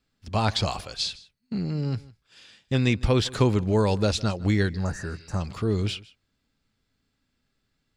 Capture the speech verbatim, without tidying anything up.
The box office. Hmm. In the post-COVID world, that's not weird unless you're Tom Cruise.